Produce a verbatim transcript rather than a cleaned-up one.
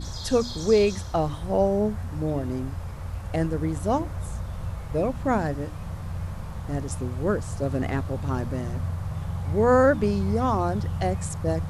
Took Wiggs a whole morning, and the results, though private, that is the worst of an apple pie bag, were beyond expectation.